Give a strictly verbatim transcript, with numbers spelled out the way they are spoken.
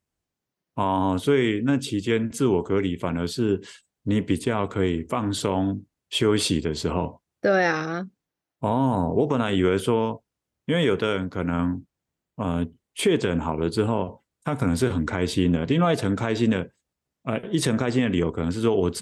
哦，所以那期间自我隔离反而是你比较可以放松休息的时候。对啊。哦，我本来以为说，因为有的人可能呃确诊好了之后，他可能是很开心的，另外一层开心的呃一层开心的理由可能是说我